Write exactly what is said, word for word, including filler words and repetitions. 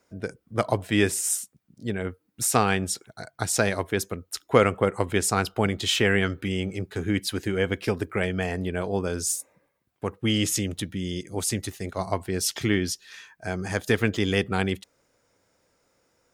the, the obvious, you know, signs, I say obvious, but it's quote unquote obvious signs pointing to Sheriam being in cahoots with whoever killed the Grey Man, you know, all those, what we seem to be, or seem to think are obvious clues, um, have definitely led Nynaeve